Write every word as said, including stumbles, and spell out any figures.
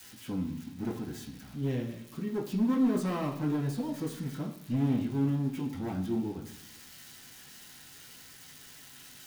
좀 무력화됐습니다. 예. 그리고 김건희 여사 관련해서 어떻습니까? 예, 이거는 좀 더 안 좋은 것 같아요.